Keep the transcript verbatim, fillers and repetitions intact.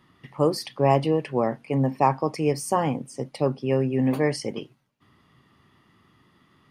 Postgraduate work in the Faculty of Science at Tokyo University.